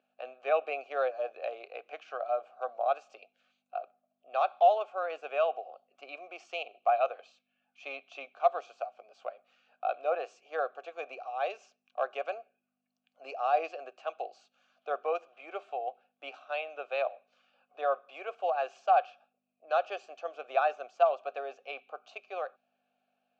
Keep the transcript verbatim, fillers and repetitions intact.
And veil being here a, a, a picture of her modesty. Uh, not all of her is available to even be seen by others. She, she covers herself in this way. Uh, notice here, particularly the eyes are given. The eyes and the temples. They're both beautiful behind the veil. They are beautiful as such, not just in terms of the eyes themselves, but there is a particular